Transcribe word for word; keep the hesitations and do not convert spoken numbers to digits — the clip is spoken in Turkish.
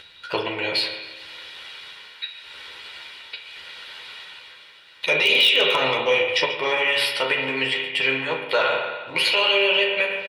Sıkıldım biraz. Ya değişiyor kanka, böyle çok böyle stabil bir müzik türüm yok da bu sıralar öyle rap